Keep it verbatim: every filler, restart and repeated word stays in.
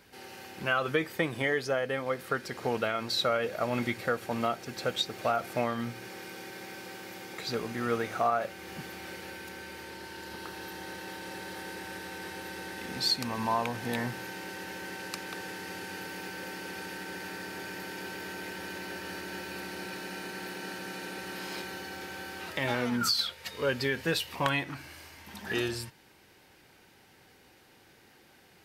Now the big thing here is that I didn't wait for it to cool down, so I, I want to be careful not to touch the platform because it will be really hot. You see my model here. And what I do at this point is